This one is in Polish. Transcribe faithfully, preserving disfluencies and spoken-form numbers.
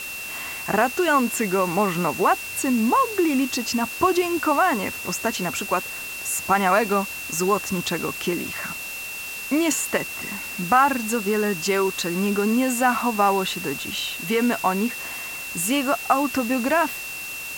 Ratujący go możnowładcy mogli liczyć na podziękowanie w postaci na przykład wspaniałego złotniczego kielicha. Niestety, bardzo wiele dzieł Czerniego nie zachowało się do dziś. Wiemy o nich z jego autobiografii.